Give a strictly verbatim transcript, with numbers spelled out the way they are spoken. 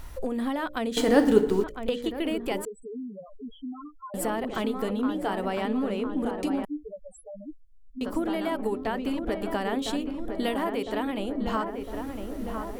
उन्हाळा आणि शरद ऋतूत एकीकडे त्याचे आजार आणि गनिमी कारवायांमुळे मृत्यू विखुरलेल्या गोटातील प्रतिकारांशी लढा देत राहणे भाग